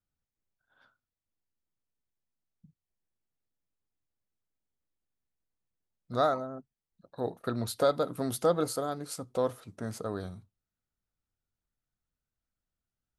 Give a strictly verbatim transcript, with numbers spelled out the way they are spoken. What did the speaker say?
لا لا، هو في المستقبل، في المستقبل الصراحة نفسي اتطور في التنس قوي يعني.